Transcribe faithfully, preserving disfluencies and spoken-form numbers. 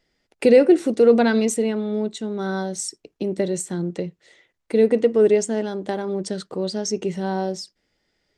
Creo que el futuro para mí sería mucho más interesante. Creo que te podrías adelantar a muchas cosas y quizás